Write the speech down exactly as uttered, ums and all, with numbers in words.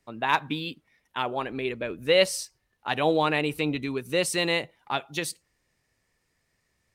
on that beat. I want it made about this. I don't want anything to do with this in it. I just